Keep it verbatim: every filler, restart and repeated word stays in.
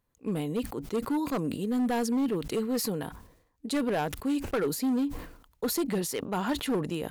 میں نے کتے کو غمگین انداز میں روتے ہوئے سنا جب رات کو ایک پڑوسی نے اسے گھر سے باہر چھوڑ دیا۔